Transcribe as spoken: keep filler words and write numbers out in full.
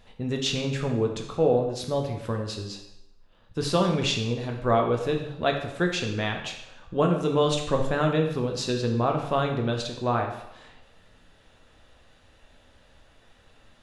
in the change from wood to coal in the smelting furnaces. The sewing machine had brought with it, like the friction match, one of the most profound influences in modifying domestic life.